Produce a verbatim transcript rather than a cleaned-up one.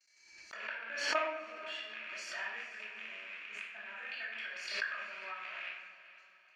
The slow evolution of the static green cave is another characteristic of the Long Lake.